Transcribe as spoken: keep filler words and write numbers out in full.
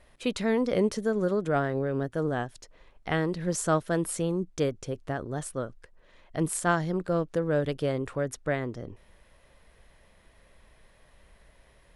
She turned into the little drawing room at the left, and, herself unseen, did take that last look, and saw him go up the road again towards Brandon.